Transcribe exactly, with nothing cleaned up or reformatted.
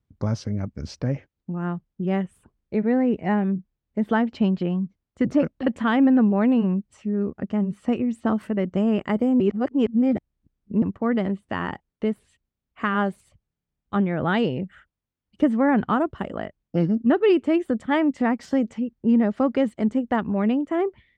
blessing of this day. Wow. Yes. It really um is life-changing to take the time in the morning to, again, set yourself for the day. I didn't look at the importance that this has on your life because we're on autopilot. Mm-hmm. Nobody takes the time to actually take, you know, focus and take that morning time